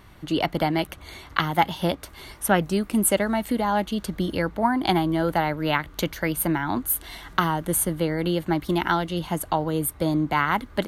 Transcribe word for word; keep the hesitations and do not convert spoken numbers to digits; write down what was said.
epidemic uh, that hit. So I do consider my food allergy to be airborne, and I know that I react to trace amounts. Uh, the severity of my peanut allergy has always been bad, but